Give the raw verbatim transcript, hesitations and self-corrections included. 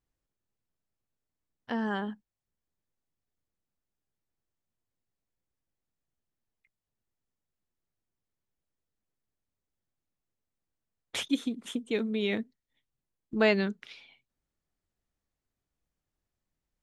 Ajá. Dios mío. Bueno,